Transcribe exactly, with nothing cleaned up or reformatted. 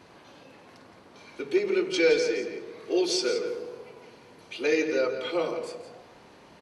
The people of Jersey also played their part